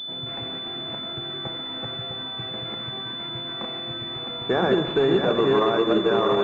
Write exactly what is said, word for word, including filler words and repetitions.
Yeah, I'd say you have a variety of